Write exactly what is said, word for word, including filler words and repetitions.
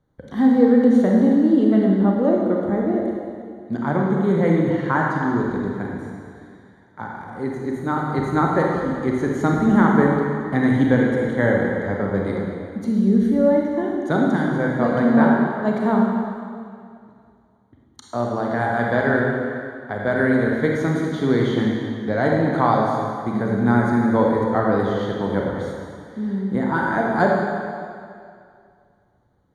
Have you ever defended me, even in public or private? No, I don't think it had even had to do with the defense. Uh, it's it's not it's not that he, it's that something happened and then he better take care of it type of a deal. Do you feel like that? Sometimes I felt like, like that. Like how? Of like I, I better I better either fix some situation that I didn't cause, because if not, it's gonna go. It's, our relationship will get worse. Mm-hmm. Yeah, I I. I